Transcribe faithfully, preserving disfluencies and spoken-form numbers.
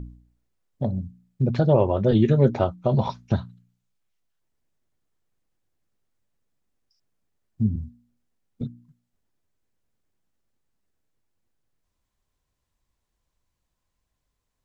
어, 한번 찾아봐봐. 나 이름을 다 까먹었다. 음.